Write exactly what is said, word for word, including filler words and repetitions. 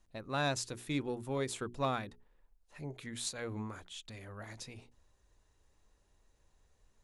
At last a feeble voice replied, "Thank you so much, dear Ratty."